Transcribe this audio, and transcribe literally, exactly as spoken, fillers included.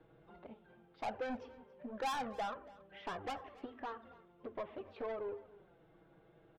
Și atunci gazda și-a dat fiica după feciorul